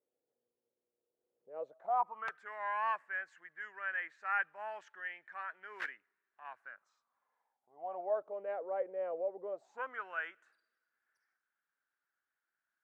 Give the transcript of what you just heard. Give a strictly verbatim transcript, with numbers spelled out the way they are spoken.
Now, as a complement to our offense, we do run a side ball screen continuity offense. We want to work on that right now. What we're going to simulate